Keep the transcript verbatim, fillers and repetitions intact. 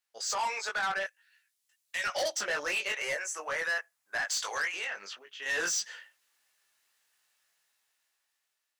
songs about it, and ultimately it ends the way that that story ends, which is